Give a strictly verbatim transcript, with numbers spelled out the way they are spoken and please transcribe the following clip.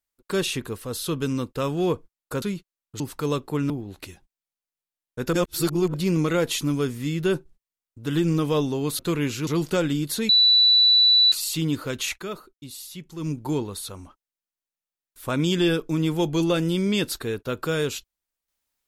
заказчиков, особенно того, который жил в колокольном улке. Это был заглубдин мрачного вида, длинноволос, который жил желтолицей, в синих очках и с сиплым голосом. Фамилия у него была немецкая, такая, что